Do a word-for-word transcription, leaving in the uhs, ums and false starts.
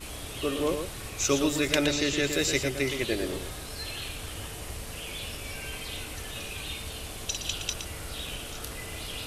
করব সবুজ যেখানে শেষ হয়েছে সেখান থেকে কেটে নেব